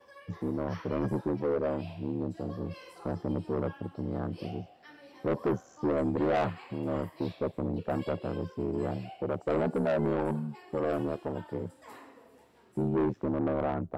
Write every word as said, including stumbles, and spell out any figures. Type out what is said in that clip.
Y no, pero en ese tiempo era niño, entonces como que no tuve la oportunidad. Entonces creo que si vendría una artista que me encanta, tal vez sí iría. Pero actualmente no he venido, solo he venido como que D Js que no me agradan tanto.